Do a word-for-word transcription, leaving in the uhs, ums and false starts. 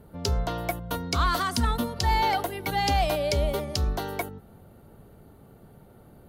A razão do meu viver